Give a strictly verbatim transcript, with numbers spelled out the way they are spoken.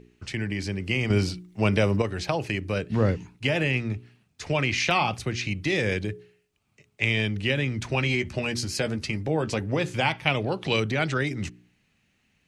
opportunities in a game is when Devin Booker's healthy, but right. getting twenty shots, which he did, and getting twenty-eight points and seventeen boards, like with that kind of workload, DeAndre Ayton's